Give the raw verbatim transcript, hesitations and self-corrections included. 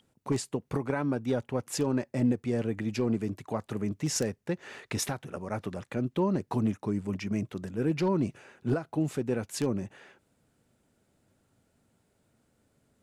questo programma di attuazione N P R Grigioni ventiquattro ventisette, che è stato elaborato dal Cantone con il coinvolgimento delle regioni, la Confederazione